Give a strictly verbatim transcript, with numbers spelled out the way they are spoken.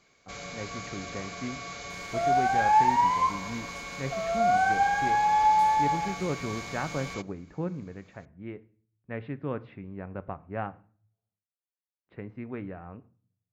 乃是出于担心，不是为着卑鄙的利益，乃是出于热切；也不是做主辖管所委托你们的产业，乃是做群羊的榜样。诚心喂养，